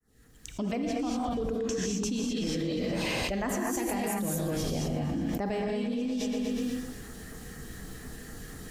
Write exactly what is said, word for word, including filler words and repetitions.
Und wenn ich von Produktivität rede, dann lass uns da ganz deutlich werden. Dabei rede ich